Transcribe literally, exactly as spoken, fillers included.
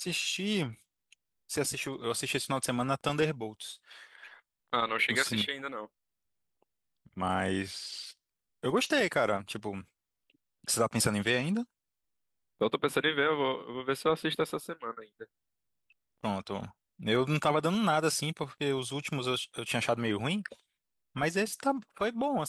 Assisti. Você assistiu? Eu assisti esse final de semana Thunderbolts Ah, não no cheguei a assistir cinema. ainda não. Mas eu gostei, cara. Tipo, você tá pensando em ver ainda? Eu tô pensando em ver, eu vou, eu vou ver se eu assisto essa semana ainda. Pronto. Eu não tava dando nada assim, porque os últimos eu, eu tinha achado meio ruim. Mas esse tá, foi bom,